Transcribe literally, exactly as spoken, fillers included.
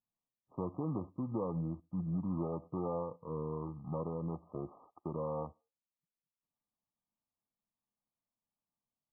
Celkem dostudá městí díry válčila uh, Marianne Foss, která